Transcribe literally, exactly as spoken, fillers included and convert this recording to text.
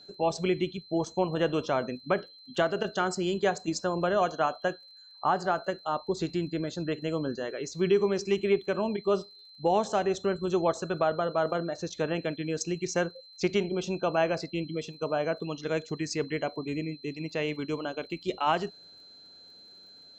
Possibility की postpone हो जाए दो चार दिन, बट ज़्यादातर चांस है यही कि आज तीस नवंबर है, आज रात तक आज रात तक आपको सिटी इंटीमेशन देखने को मिल जाएगा। इस वीडियो को मैं इसलिए क्रिएट कर रहा हूँ बिकॉज बहुत सारे स्टूडेंट्स मुझे व्हाट्सएप पे बार बार बार बार मैसेज कर रहे हैं कंटिन्यूसली कि सर सिटी इंटीमेशन कब आएगा, सिटी इंटीमेशन कब आएगा। तो मुझे लगा एक छोटी सी अपडेट आपको दे देनी दे देनी चाहिए वीडियो बना करके कि आज